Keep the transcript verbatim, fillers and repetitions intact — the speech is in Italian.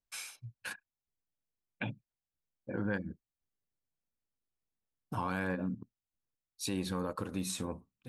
Eh, È vero. No, eh, sì, sono d'accordissimo.